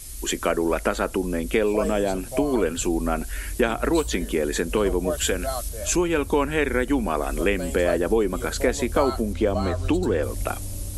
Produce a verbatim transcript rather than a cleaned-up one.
Uusikadulla tasatunneen kellonajan, tuulen suunnan ja ruotsinkielisen toivomuksen: suojelkoon Herra Jumalan lempeä ja voimakas käsi kaupunkiamme tulelta.